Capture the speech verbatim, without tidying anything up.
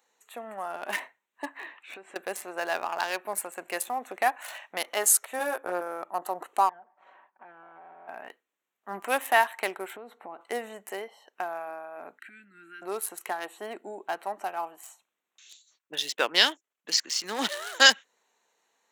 Euh, je ne sais pas si vous allez avoir la réponse à cette question en tout cas, mais est-ce que euh, en tant que parent, euh, on peut faire quelque chose pour éviter euh, que nos ados se scarifient ou attentent à leur vie? Bah, j'espère bien, parce que sinon